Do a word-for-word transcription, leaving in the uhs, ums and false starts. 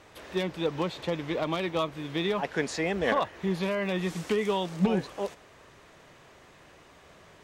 Down to that bush, tried to. I might have gone through the video. I couldn't see him there. Oh, he was there, and I just big old bush. Oh.